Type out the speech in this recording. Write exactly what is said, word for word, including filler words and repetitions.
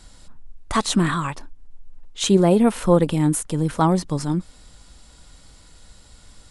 Touch my heart. She laid her foot against Gilliflower's bosom.